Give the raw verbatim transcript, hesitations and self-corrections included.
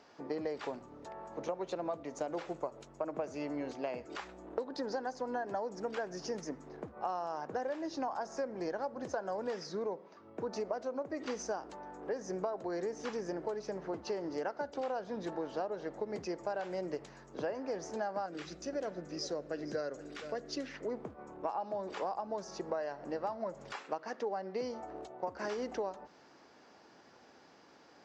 bell icon kuti rambochana maupdates andokupa pano paZivi News Live. Dokuti muzanhasi ona nhau dzinobuda dzichinzi ah Dare National Assembly rakabudisa nhau nezuro kuti bato rinopikisa reZimbabwe reCitizen Coalition for Change rakatora zvinzvimbo zvaro zvekomiti yeparamende zvainge zvisina vanhu zvichitevera kubviswa pachigaro kwaChief Whip vaAmos Chibaya nevamwe vakati wandei kwakaitwa